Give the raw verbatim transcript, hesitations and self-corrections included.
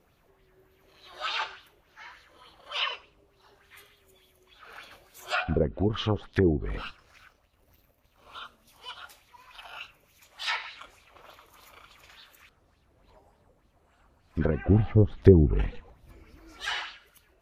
Recursos T V. Recursos T V.